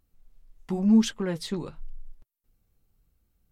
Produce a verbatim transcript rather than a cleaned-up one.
Bugmuskulatur.